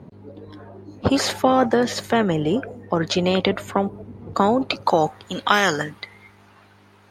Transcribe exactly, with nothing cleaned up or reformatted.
His father's family originated from County Cork in Ireland.